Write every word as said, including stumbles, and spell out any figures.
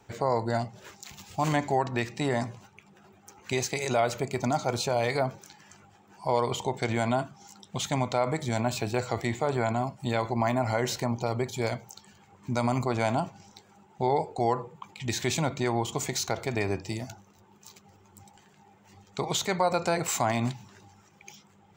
दफ़ा हो गया। हुन में कोर्ट देखती है कि इसके इलाज पे कितना ख़र्चा आएगा और उसको फिर जो है ना उसके मुताबिक जो है ना सज़ा खफीफ़ा जो है ना या को माइनर हाइट्स के मुताबिक जो है दमन को जो है ना वो कोर्ट की डिस्क्रिप्शन होती है वो उसको फ़िक्स करके दे देती है। तो उसके बाद आता है फ़ाइन।